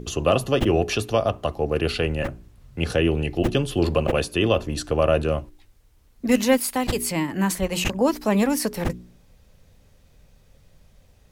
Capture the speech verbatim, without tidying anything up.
государства и общества от такого решения. Михаил Никулкин, служба новостей Латвийского радио. Бюджет столицы на следующий год планируется утвердить.